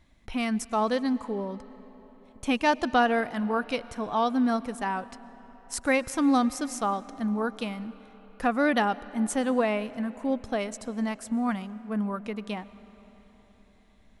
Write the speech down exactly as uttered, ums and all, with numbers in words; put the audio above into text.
Pan scalded and cooled. Take out the butter and work it till all the milk is out. Scrape some lumps of salt and work in. Cover it up and set away in a cool place till the next morning, when work it again.